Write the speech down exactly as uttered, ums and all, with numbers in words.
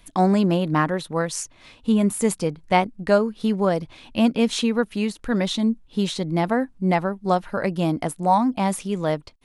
only made matters worse. He insisted that go he would, and if she refused permission, he should never, never love her again as long as he lived.